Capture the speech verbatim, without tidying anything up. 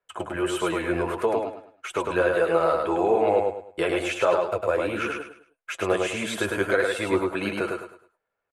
Скуплю свою вину в том, что, глядя на Дуомо, я мечтал о Париже, что на чистых и красивых плитах